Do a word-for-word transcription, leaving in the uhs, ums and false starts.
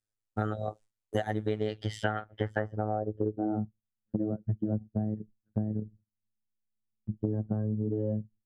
あの、で、アリベイで決算、決済するままできるから、それは先は使える、使える。っていう感じで、